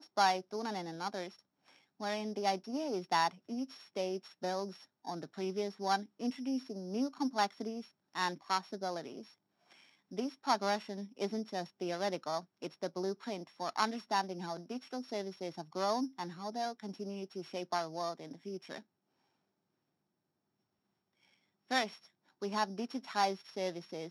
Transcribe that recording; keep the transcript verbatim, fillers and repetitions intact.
by Turunen and others, wherein the idea is that each stage builds on the previous one, introducing new complexities and possibilities. This progression isn't just theoretical, it's the blueprint for understanding how digital services have grown and how they'll continue to shape our world in the future. First, we have digitized services.